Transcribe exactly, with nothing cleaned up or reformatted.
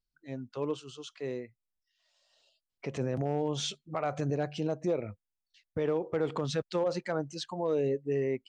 en todos los usos que, que tenemos para atender aquí en la Tierra. Pero, pero el concepto básicamente es como de, de